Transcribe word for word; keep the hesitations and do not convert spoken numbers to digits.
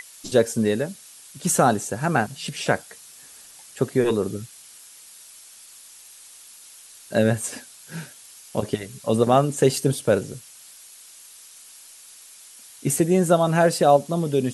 yapacaksın diyelim. İki salise hemen şipşak. Çok iyi olurdu. Evet. Okey. O zaman seçtim süper hızı. İstediğin zaman her şey altına mı dönüşecek?